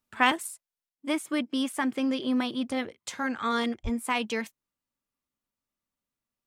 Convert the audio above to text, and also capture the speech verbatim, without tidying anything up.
press. This would be something that you might need to turn on inside your